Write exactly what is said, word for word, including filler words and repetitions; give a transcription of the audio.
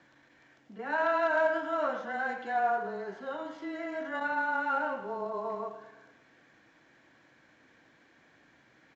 Сіраво